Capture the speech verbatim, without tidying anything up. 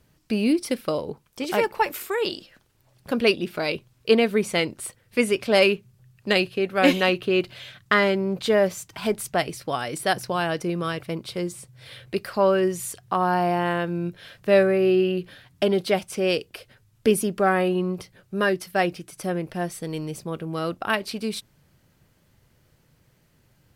beautiful. Did you feel I, quite free? Completely free, in every sense. Physically, naked, roam naked, and just headspace-wise. That's why I do my adventures, because I am very energetic, busy-brained, motivated, determined person in this modern world. But I actually do